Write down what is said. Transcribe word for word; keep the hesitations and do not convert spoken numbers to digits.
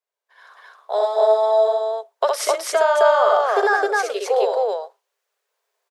어, 어 진짜 흔한 음식이고